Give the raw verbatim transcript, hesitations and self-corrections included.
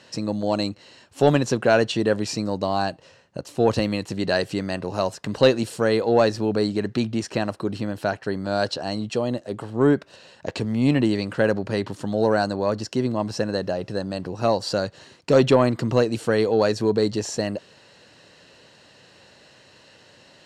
single morning, four minutes of gratitude every single night. That's fourteen minutes of your day for your mental health. Completely free, always will be. You get a big discount off Good Human Factory merch, and you join a group, a community of incredible people from all around the world, just giving one percent of their day to their mental health. So go join, completely free, always will be. Just send